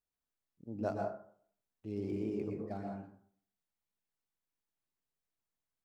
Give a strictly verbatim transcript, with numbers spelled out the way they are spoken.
لا. ايه ايه اوجعني.